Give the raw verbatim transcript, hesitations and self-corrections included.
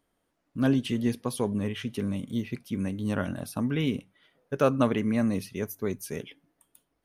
Наличие дееспособной, решительной и эффективной Генеральной Ассамблеи — это одновременно и средство, и цель.